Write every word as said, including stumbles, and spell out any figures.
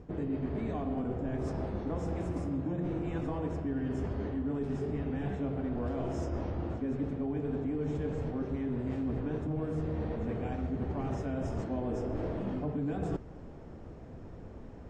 They need to be automotive techs. It also gets them some good hands-on experience that you really just can't match up anywhere else. You guys get to go into the dealerships, work hand in hand with mentors as they guide them through the process, as well as helping them.